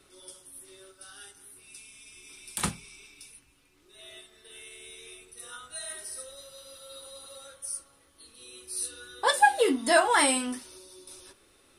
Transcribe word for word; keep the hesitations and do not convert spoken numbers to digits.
What are you doing?